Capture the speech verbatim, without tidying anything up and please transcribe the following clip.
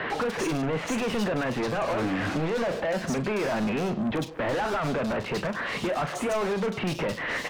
Focus investigation करना चाहिए था। और मुझे लगता है स्मृति ईरानी जो पहला काम करना चाहिए था, ये अस्थियां वगैरह तो ठीक है,